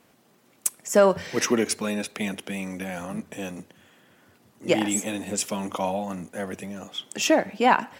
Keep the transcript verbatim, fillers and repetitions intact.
So, which would explain his pants being down and yes. meeting and his phone call and everything else. Sure, yeah.